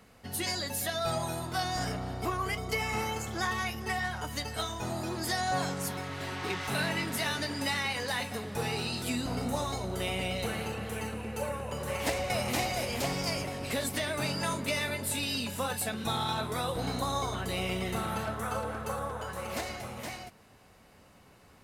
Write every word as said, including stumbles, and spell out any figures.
Till it's over, won't it dance like nothing owns us? We're burning down the night like the way you want it. Hey, hey, hey, cause there ain't no guarantee for tomorrow morning.